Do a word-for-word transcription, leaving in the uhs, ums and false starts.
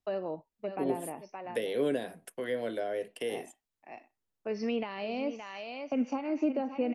Juego de Uf, palabras. de una, juguémoslo a ver qué Eh, es. eh, pues mira, es pensar en situaciones